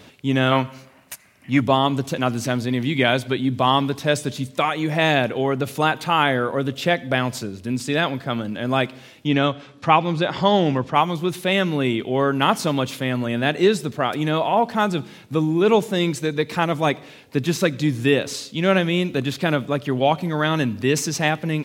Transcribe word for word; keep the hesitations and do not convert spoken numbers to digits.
You know, you bombed the, te- not this happens to any of you guys, but you bombed the test that you thought you had, or the flat tire, or the check bounces. Didn't see that one coming. And like, you know, problems at home, or problems with family, or not so much family, and that is the problem. You know, all kinds of the little things that, that kind of like, that just like do this. You know what I mean? That just kind of like you're walking around and this is happening